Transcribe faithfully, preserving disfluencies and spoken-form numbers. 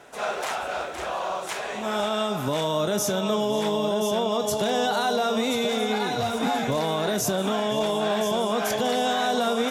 وارث نطق علوی، وارث نطق علوی.